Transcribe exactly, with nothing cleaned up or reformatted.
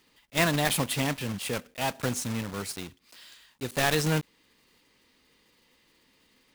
and a national championship at Princeton University. If that isn't